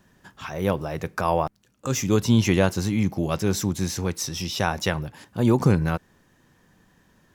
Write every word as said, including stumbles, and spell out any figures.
还要来得高啊。而许多经济学家则是预估啊，这个数字是会持续下降的，那有可能呢、啊。